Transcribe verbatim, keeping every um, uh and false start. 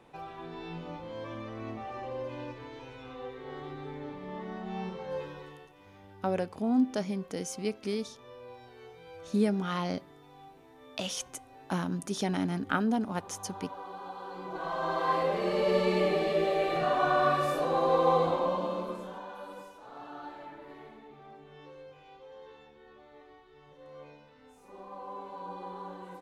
Aber der Grund dahinter ist wirklich, hier mal echt ähm, dich an einen anderen Ort zu begeben.